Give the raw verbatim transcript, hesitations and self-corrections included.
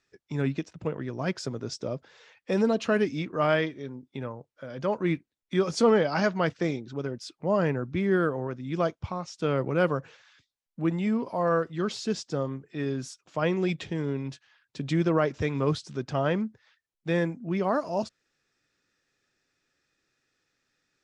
you know, you get to the point where you like some of this stuff. And then I try to eat right. And, you know, I don't read, you know, so anyway, I have my things, whether it's wine or beer or whether you like pasta or whatever. When you are, your system is finely tuned to do the right thing most of the time, then we are also